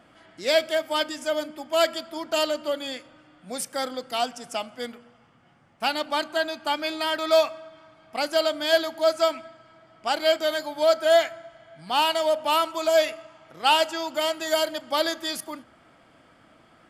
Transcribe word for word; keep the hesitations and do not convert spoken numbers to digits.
AK forty seven తుపాకీ తూటాలతోని ముష్కరులు కాల్చి చంపినరు. తన భర్తను తమిళనాడులో ప్రజల మేలు కోసం పర్యటనకు పోతే మానవ బాంబులై రాజీవ్ గాంధీ గారిని బలి తీసుకుంటే